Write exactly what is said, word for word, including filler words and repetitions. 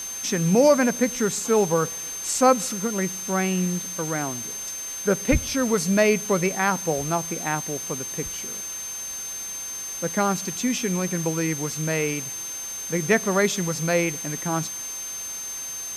more than a picture of silver subsequently framed around it. The picture was made for the apple, not the apple for the picture. The Constitution, Lincoln believed, was made, the Declaration was made, and the Constitution